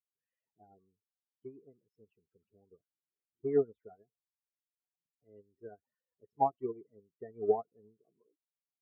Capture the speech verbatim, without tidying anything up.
um, D M Ascension from Canberra here in Australia, and uh, it's Mike Gilby and Daniel White, and